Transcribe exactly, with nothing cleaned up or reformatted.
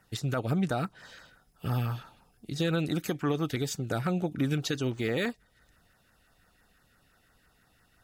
계신다고 합니다. 아, 이제는 이렇게 불러도 되겠습니다. 한국 리듬 체조계의